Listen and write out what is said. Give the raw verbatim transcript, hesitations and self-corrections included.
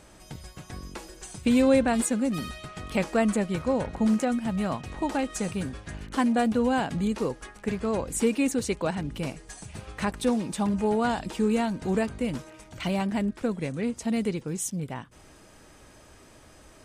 브이오에이 방송은 객관적이고 공정하며 포괄적인 한반도와 미국 그리고 세계 소식과 함께 각종 정보와 교양, 오락 등 다양한 프로그램을 전해드리고 있습니다.